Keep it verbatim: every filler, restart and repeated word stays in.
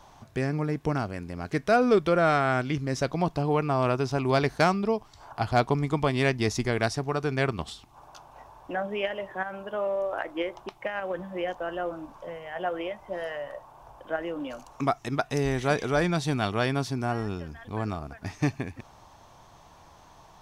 Pedángola y Ponavendema. ¿Qué tal, doctora Liz Mesa? ¿Cómo estás, gobernadora? Te saluda Alejandro, acá con mi compañera Jessica. Gracias por atendernos. Buenos días, Alejandro, a Jessica. Buenos días a toda la, eh, a la audiencia de Radio Unión. Va, va, eh, Radio, Radio Nacional, Radio Nacional, Nacional gobernadora.